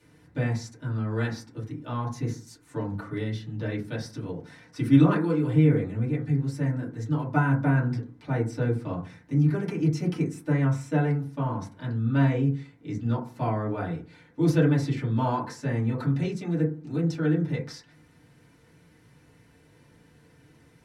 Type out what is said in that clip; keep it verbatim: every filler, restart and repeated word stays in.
Best and the rest of the artists from Creation Day Festival. So if you like what you're hearing, and we're getting people saying that there's not a bad band played so far, then you've got to get your tickets. They are selling fast, and May is not far away. We also had a message from Mark saying you're competing with the Winter Olympics.